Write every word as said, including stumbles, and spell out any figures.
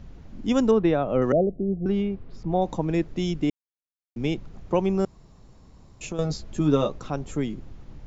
Even though they are a relatively small community, they made prominent contributions to the country.